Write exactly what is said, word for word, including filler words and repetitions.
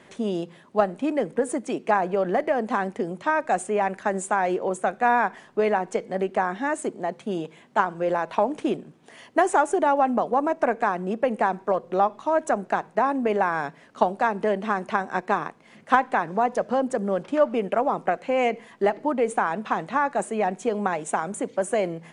ทีวันที่หนึ่งพฤศจิกายนและเดินทางถึงท่าอากาศยานคันไซโอซาก้าเวลา เจ็ดนาฬิกาห้าสิบนาทีตามเวลาท้องถิ่นนางสาวสุดาวันบอกว่ามาตรการนี้เป็นการปลดล็อกข้อจำกัดด้านเวลาของการเดินทางทางอากาศคาดการณ์ว่าจะเพิ่มจำนวนเที่ยวบินระหว่างประเทศและผู้โดยสารผ่านท่าอากาศยานเชียงใหม่ สามสิบเปอร์เซ็นต์